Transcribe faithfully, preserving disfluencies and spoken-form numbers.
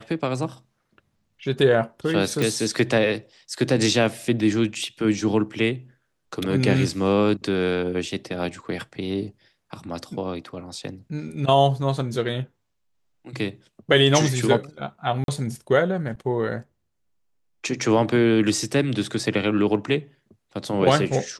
P par hasard? G T R P, Enfin, est-ce ça, que est-ce que c'est- t'as est-ce que t'as déjà fait des jeux du type euh, du roleplay comme euh, Hum, Garry's Mod, euh, G T A du coup R P, Arma trois et tout à l'ancienne? non, non, ça me dit rien. Ok. Ben, les noms, me Tu, tu disent. vois, Alors, moi, ça me dit de quoi, là, mais pas. euh, tu, tu vois un peu le système de ce que c'est le, le roleplay? Enfin, de toute façon, ouais, Ouais, c'est tu, ouais.